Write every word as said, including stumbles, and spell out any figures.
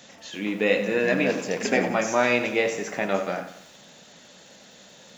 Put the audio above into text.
it's really bad. I mean, at the back of my mind, I guess it's kind of a